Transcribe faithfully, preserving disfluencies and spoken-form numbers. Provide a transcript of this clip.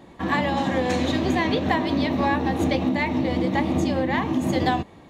Alors, euh, je vous invite à venir voir notre spectacle de Tahiti Ora qui se nomme